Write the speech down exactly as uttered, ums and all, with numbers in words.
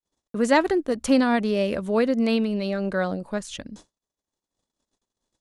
It was evident that Thénardier avoided naming the young girl in question.